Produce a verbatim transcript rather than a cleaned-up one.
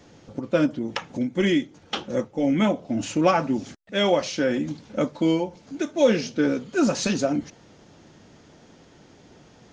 Portanto, cumpri uh, com o meu consulado. Eu achei uh, que depois de dezesseis anos